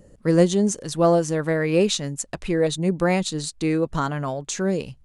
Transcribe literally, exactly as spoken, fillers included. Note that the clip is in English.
Religions, as well as their variations, appear as new branches do upon an old tree.